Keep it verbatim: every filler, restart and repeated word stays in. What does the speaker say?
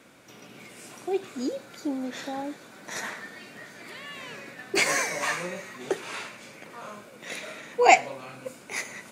Ой, липкий мешай. Ой.